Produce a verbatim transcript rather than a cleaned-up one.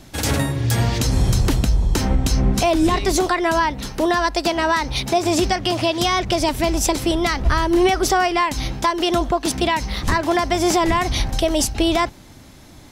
El arte es un carnaval, una batalla naval. Necesito a alguien genial que sea feliz al final. A mí me gusta bailar, también un poco inspirar. Algunas veces hablar que me inspira.